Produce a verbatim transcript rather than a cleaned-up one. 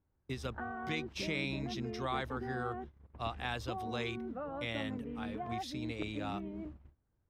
is a big change in driver here uh, as of late, and I, we've seen a uh,